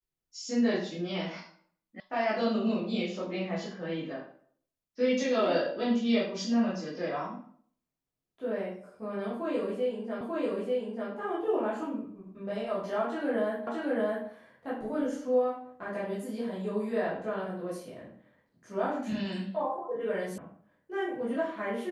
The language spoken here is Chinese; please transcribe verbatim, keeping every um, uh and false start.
新的局面，大家都努努力，说不定还是可以的。所以这个问题也不是那么绝对啊。对，可能会有一些影响，会有一些影响，但对我来说嗯没有，只要这个人，这个人他不会说啊，感觉自己很优越，赚了很多钱，主要是之嗯。暴富的这个人想，那我觉得还是